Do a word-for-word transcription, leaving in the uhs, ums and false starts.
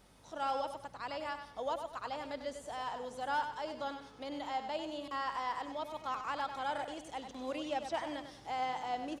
أخرى وافقت عليها أو وافق عليها مجلس الوزراء أيضا من بينها الموافقة على قرار رئيس الجمهورية بشأن